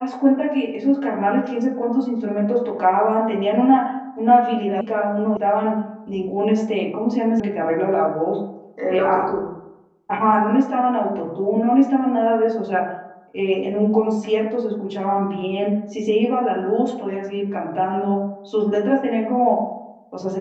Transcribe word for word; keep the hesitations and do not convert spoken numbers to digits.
das cuenta que esos carnales, quién sabe cuántos instrumentos tocaban, tenían una, una habilidad, cada uno no estaban ningún, este, ¿cómo se llama ese que te arregla la voz? Eh, eh, ajá, no necesitaban autotune, no necesitaban nada de eso, o sea, eh, en un concierto se escuchaban bien, si se iba la luz podían seguir cantando, sus letras tenían como, o sea,